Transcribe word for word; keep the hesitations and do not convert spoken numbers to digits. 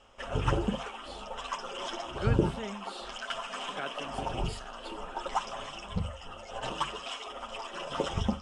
Good things, got things to be satisfied.